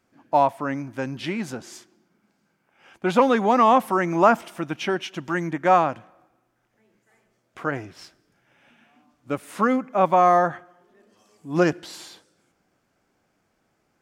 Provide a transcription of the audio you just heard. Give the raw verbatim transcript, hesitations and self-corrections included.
offering than Jesus. There's only one offering left for the church to bring to God. Praise. The fruit of our lips.